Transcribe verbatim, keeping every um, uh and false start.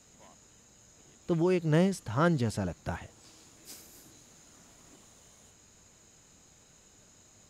तो वो एक नए स्थान जैसा लगता है।